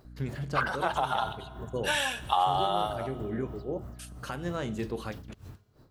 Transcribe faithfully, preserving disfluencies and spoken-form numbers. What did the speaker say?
이 살짝 떨어지는 게 않고 싶어서 조금은 아, 가격을 올려보고 가능한 이제 또 가격